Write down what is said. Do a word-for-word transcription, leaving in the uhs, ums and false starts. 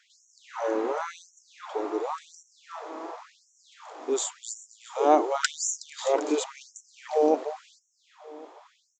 Alright, hold it up. This was that way. Drop this hole.